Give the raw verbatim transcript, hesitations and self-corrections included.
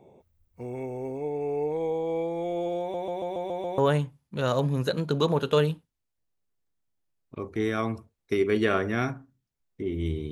Thôi, bây giờ ông hướng dẫn từng bước một cho tôi đi. Ok ông, thì bây giờ nhá, thì